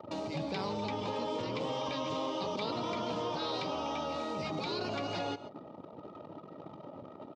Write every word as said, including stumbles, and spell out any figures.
And found them with a sixpence upon a previous time. He bought it.